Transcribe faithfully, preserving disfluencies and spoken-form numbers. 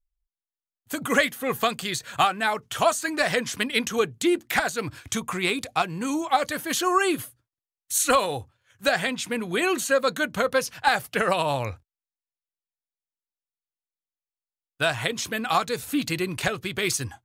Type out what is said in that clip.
The Grateful Funkies are now tossing the henchmen into a deep chasm to create a new artificial reef. So, the henchmen will serve a good purpose after all. The henchmen are defeated in Kelpie Basin.